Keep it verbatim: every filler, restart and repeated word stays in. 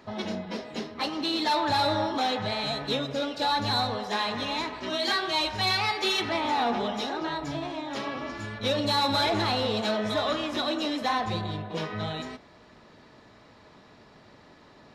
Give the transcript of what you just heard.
Anh đi lâu lâu mới về, yêu thương cho nhau dài nhé. Mười lăm ngày phép đi về, buồn nhớ mang theo. Yêu nhau mới hay hờn dỗi, dỗi như gia vị cuộc đời.